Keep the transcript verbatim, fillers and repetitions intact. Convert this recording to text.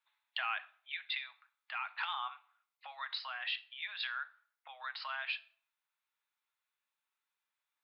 dot youtube dot com forward slash user forward slash